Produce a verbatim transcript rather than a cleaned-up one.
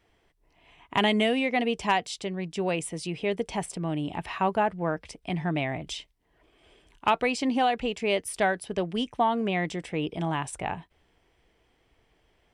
And I know you're going to be touched and rejoice as you hear the testimony of how God worked in her marriage. Operation Heal Our Patriots starts with a week-long marriage retreat in Alaska.